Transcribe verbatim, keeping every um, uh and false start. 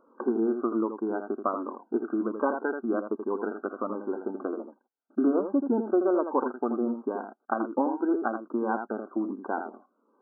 que eso es lo que hace Pablo. Escribe cartas y hace que otras personas las entreguen. Le hace que entrega la correspondencia al hombre al que ha perjudicado.